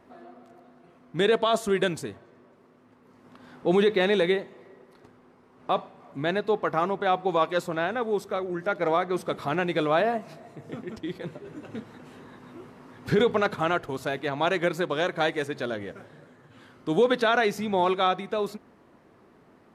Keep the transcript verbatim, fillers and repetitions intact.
मेरे पास स्वीडन से। वो मुझे कहने लगे, अब मैंने तो पठानों पे आपको वाकया सुनाया ना, वो उसका उल्टा करवा के उसका खाना निकलवाया है ठीक है ना, फिर अपना खाना ठोसा है कि हमारे घर से बगैर खाए कैसे चला गया। तो वो बेचारा इसी माहौल का आदी था, उसने